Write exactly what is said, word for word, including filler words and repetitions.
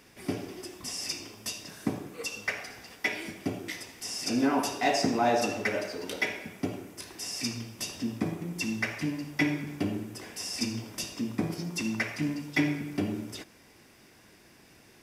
And now add some layers on top of that silver.